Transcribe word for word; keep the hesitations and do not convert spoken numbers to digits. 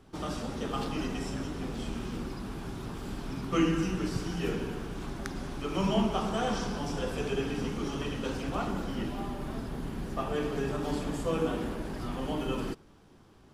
Attention qui a marqué les décennies qui ont suivi. Une politique aussi de moments de partage, je pense à la fête de la musique, aux journées du patrimoine, qui paraît être des inventions folles à un moment de notre